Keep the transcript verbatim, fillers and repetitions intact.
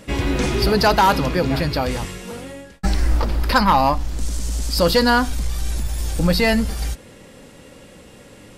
顺便教大家怎么变无限交易好。看好哦。首先呢，我们先